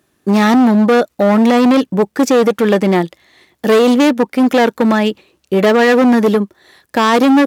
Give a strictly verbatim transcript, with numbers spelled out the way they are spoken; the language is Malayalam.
ഞാൻ മുമ്പ് ഓൺലൈനിൽ ബുക്ക് ചെയ്തിട്ടുള്ളതിനാൽ റെയിൽവേ ബുക്കിംഗ് ക്ലർക്കുമായി ഇടപഴകുന്നതിലും കാര്യങ്ങൾ